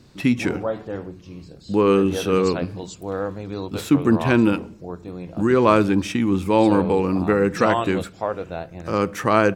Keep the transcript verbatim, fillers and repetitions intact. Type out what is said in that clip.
teacher right there with Jesus. was the, uh, were, maybe a little bit the superintendent, were doing realizing she was vulnerable so, and very attractive, uh, tried